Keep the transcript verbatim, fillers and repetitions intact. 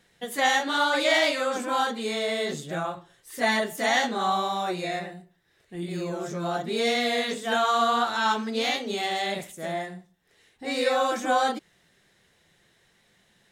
Serce moje już odjeżdża, serce moje już odjeżdża, a mnie nie chce. Już odjeżdża.